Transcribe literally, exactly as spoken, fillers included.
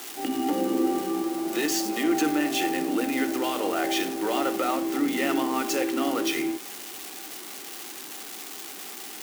This new dimension in linear throttle action brought about through Yamaha technology